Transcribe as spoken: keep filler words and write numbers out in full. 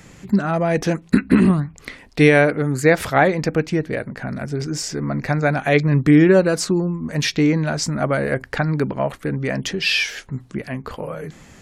arbeite, der sehr frei interpretiert werden kann. Also es ist, man kann seine eigenen Bilder dazu entstehen lassen, aber er kann gebraucht werden wie ein Tisch, wie ein Kreuz.